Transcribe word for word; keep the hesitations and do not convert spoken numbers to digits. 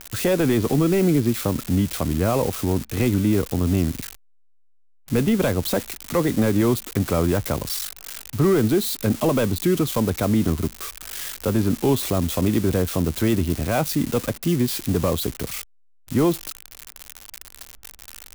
onderscheiden deze ondernemingen zich van niet-familiale of gewoon reguliere ondernemingen? Met die vraag op zak trok ik naar Joost en Claudia Calles, broer en zus en allebei bestuurders van de Camino Groep. Dat is een Oost-Vlaams familiebedrijf van de tweede generatie dat actief is in de bouwsector. Joost,